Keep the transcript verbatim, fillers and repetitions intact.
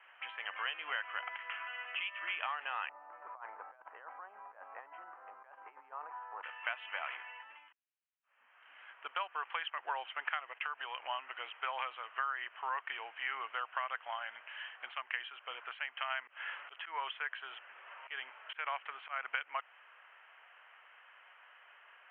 Purchasing a brand new aircraft, G three R nine, combining the best airframe, best engine, and best avionics for the best value. The Bell replacement world's been kind of a turbulent one because Bell has a very parochial view of their product line in some cases, but at the same time, the two oh six is getting set off to the side a bit. Much